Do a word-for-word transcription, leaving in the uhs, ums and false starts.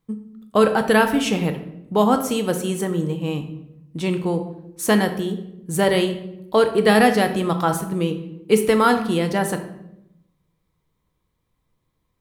اور اطراف شہر بہت سی وسیع زمینیں ہیں جن کو صنعتی، زرعی اور ادارہ جاتی مقاصد میں استعمال کیا جا سکتا